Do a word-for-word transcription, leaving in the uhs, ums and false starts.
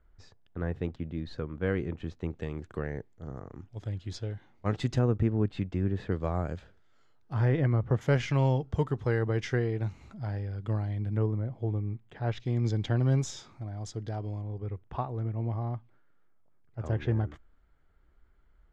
And I think you do some very interesting things, Grant. Um, well, thank you, sir. Why don't you tell the people what you do to survive? I am a professional poker player by trade. I uh, grind No Limit Hold'em cash games and tournaments, and I also dabble in a little bit of Pot Limit Omaha. That's oh, actually man. my